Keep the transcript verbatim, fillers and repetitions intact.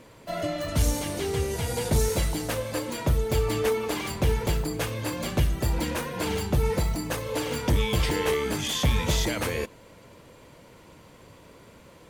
D J C seven.